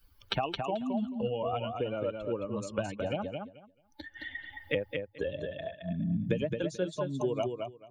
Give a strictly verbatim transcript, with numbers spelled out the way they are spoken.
Calcom och arrangerar Tårarnas bägare. Ett, ett, ett äh, berättelse som går att